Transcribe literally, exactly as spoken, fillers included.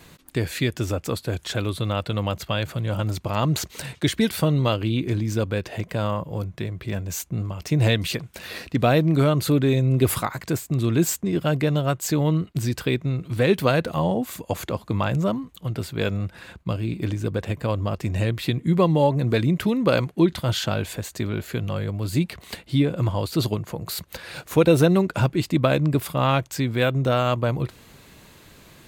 Der vierte Satz aus der Cellosonate Nummer zwei von Johannes Brahms, gespielt von Marie-Elisabeth Hecker und dem Pianisten Martin Helmchen. Die beiden gehören zu den gefragtesten Solisten ihrer Generation. Sie treten weltweit auf, oft auch gemeinsam. Und das werden Marie-Elisabeth Hecker und Martin Helmchen übermorgen in Berlin tun, beim Ultraschall-Festival für neue Musik, hier im Haus des Rundfunks. Vor der Sendung habe ich die beiden gefragt, sie werden da beim Ultraschall